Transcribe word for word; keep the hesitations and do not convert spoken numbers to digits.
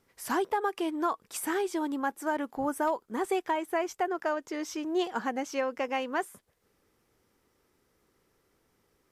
埼玉県の喜斎場にまつわる講座をなぜ開催したのかを中心にお話を伺います。